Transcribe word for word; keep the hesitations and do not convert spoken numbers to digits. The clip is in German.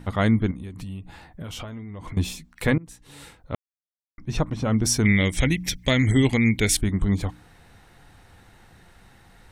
rein, wenn ihr die Erscheinung noch nicht kennt. Ich habe mich ein bisschen verliebt beim Hören, deswegen bringe ich auch